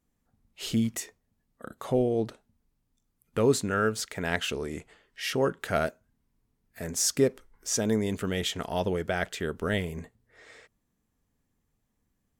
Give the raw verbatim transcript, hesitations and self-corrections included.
heat or cold, those nerves can actually shortcut and skip sending the information all the way back to your brain